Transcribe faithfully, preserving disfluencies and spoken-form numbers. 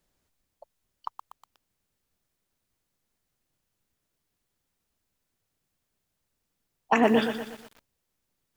Ah, no.